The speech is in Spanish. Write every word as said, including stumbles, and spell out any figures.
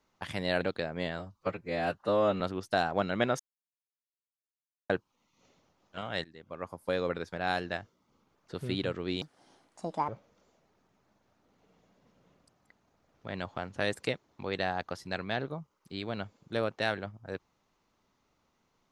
a generar lo que da miedo, porque a todos nos gusta, bueno, al menos, ¿no? El de rojo fuego, verde esmeralda, zafiro, rubí. Sí, claro. Bueno, Juan, ¿sabes qué? Voy a ir a cocinarme algo y bueno, luego te hablo.